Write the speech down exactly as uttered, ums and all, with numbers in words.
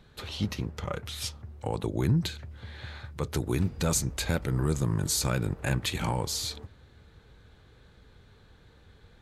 heating pipes or the wind, but the wind doesn't tap in rhythm inside an empty house.